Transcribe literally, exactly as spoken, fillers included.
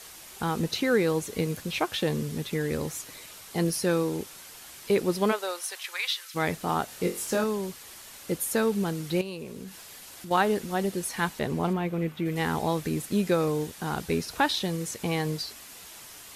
uh, materials in construction materials. And so it was one of those situations where I thought, it's so, it's so mundane. Why did, why did this happen? What am I going to do now? All of these ego uh, based questions. And